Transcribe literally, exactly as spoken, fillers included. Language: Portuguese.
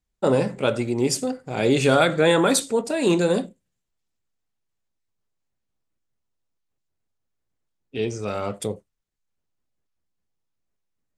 Ah, né? Pra digníssima. Aí já ganha mais ponto ainda, né? Exato.